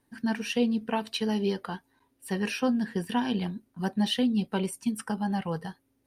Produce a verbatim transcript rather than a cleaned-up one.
нарушений прав человека, совершенных Израилем в отношении палестинского народа.